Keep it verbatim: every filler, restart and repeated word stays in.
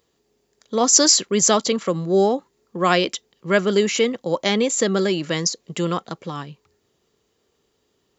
Losses resulting from war, riot, revolution or any similar events do not apply.